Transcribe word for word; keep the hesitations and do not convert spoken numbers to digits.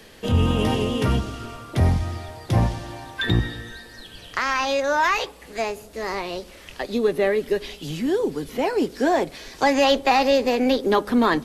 I like the story. Uh, you were very good. You were very good. Were they better than me? No, come on.